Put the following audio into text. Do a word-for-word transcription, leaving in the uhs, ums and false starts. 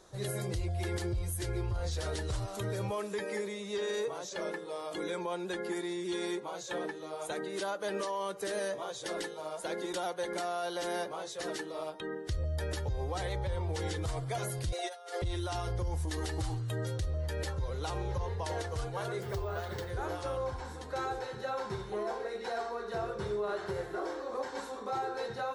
Tout le monde criait, Mashallah. Tout le monde criait, Mashallah. Sakira benote, Mashallah. Sakira bekale, Mashallah. Oh why be muino gaskiya mila to fuku. Kolam to paudo mani kamar. Kanto kusuka be jawdi, media ko jawdi wa te. Kusuba be jawdi.